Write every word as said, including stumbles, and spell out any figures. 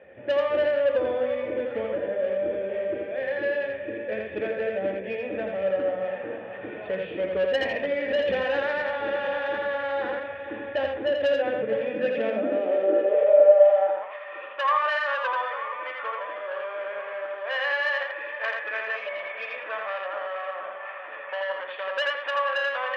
چشم تو دهلیز کرم دست تو لبریز کرم داره باید میکنه عطر دلگی زهرم ماه شده